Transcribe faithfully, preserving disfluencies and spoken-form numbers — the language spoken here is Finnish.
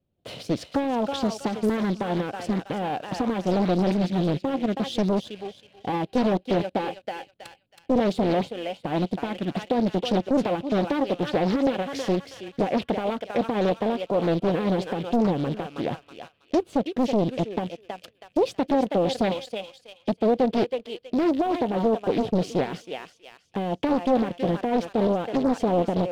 Siis Kaaoksessa maanantaina äh, samaisen lehden Helsingin Sanomien pääkirjoitussivu äh, kirjoitti, että yleisölle tai ainakin pääkirjoitustoimitukselle kuntalakkojen tarkoitus jäi hämäräksi ja ehkäpä lak- epäili, että lakkoon mentiin ainoastaan tunnelman takia. Itse kysyn, että mistä kertoo se, että jotenkin näin valtava joukko ihmisiä ää, käy työmarkkinataistelua, ihmisiä, joita me